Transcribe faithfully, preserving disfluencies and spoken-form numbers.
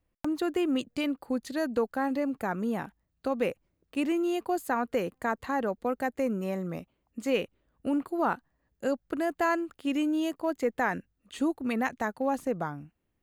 ᱟᱢ ᱡᱩᱫᱤ ᱢᱤᱫᱴᱟᱝ ᱠᱷᱩᱪᱨᱟᱹ ᱫᱚᱠᱟᱱ ᱨᱮᱢ ᱠᱟᱹᱢᱤᱭᱟ, ᱛᱚᱵᱮ ᱠᱤᱨᱤᱧᱤᱭᱟᱹ ᱠᱚ ᱥᱟᱣᱛᱮ ᱠᱟᱛᱷᱟ ᱨᱚᱯᱚᱲ ᱠᱟᱛᱮ ᱧᱮᱞ ᱢᱮ ᱡᱮ ᱩᱱᱠᱩᱣᱟᱜ ᱟᱹᱯᱱᱟᱹᱛᱟᱱ ᱠᱤᱨᱤᱧᱤᱭᱟᱹ ᱠᱚ ᱪᱮᱛᱟᱱ ᱡᱷᱩᱸᱠ ᱢᱮᱱᱟᱜ ᱛᱟᱠᱚᱣᱟ ᱥᱮ ᱵᱟᱝ ᱾